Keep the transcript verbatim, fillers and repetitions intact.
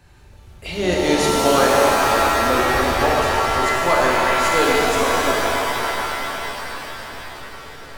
Here is my local box. It's quite a sturdy